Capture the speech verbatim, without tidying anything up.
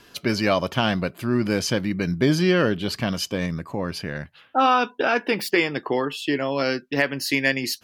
It's busy all the time, but through this, have you been busier or just kind of staying the course here? Uh, I think staying the course. You know, I uh, haven't seen any